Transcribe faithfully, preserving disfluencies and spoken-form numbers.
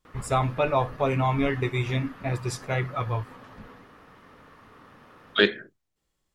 Example of polynomial division as described above. Oui.